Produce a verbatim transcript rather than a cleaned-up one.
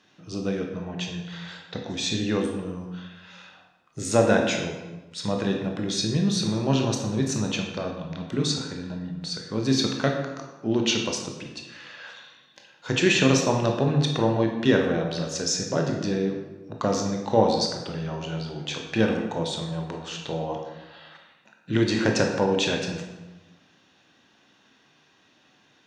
задает нам очень такую серьезную задачу смотреть на плюсы и минусы, мы можем остановиться на чем-то одном, на плюсах или на минусах. И вот здесь вот как лучше поступить. Хочу еще раз вам напомнить про мой первый абзац эссей-бади, где указаны causes, которые я уже озвучил. Первый cause у меня был, что люди хотят получать